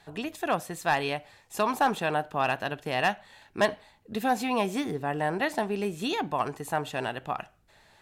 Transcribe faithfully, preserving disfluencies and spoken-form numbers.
lagligt för oss i Sverige som samkönat par att adoptera. Men det fanns ju inga givarländer som ville ge barn till samkönade par.